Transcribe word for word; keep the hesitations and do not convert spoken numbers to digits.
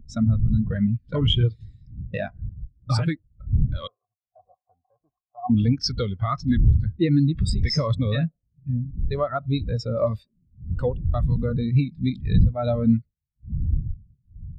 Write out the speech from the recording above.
som havde vundet en Grammy. Oh shit. Ja. Og så fik... en link til Dolly Parton lige pludselig. Jamen lige præcis. Det kan også noget. Ja. Det var ret vildt, altså, og kort, bare for at gøre det helt vildt, så var der jo en